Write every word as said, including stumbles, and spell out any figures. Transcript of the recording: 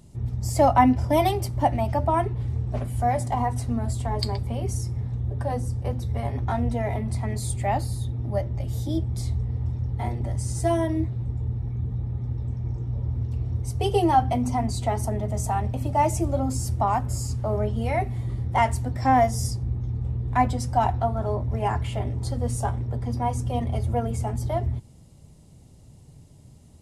So I'm planning to put makeup on, but first I have to moisturize my face because it's been under intense stress with the heat and the sun. Speaking of intense stress under the sun, if you guys see little spots over here, that's because I just got a little reaction to the sun because my skin is really sensitive.